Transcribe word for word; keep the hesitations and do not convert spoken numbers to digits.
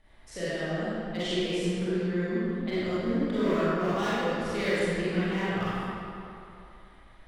said Ella, as she hastened from the room and opened the door while I go upstairs and take my hat off.